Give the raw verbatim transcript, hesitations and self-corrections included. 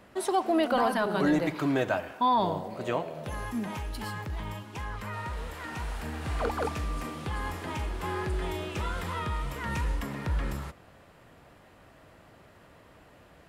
선수가 꾸밀 거라고 생각하는데. 올림픽 금메달. 어. 뭐, 그죠? 음.